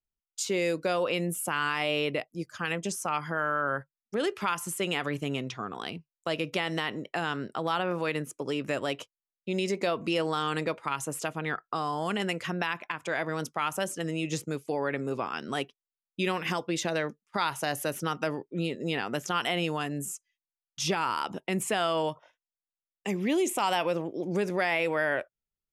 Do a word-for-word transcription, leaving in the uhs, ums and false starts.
to go inside. You kind of just saw her really processing everything internally. Like, again, that um, a lot of avoidants believe that like you need to go be alone and go process stuff on your own and then come back after everyone's processed and then you just move forward and move on. Like, you don't help each other process. That's not the, you, you know, that's not anyone's job. And so I really saw that with with Ray, where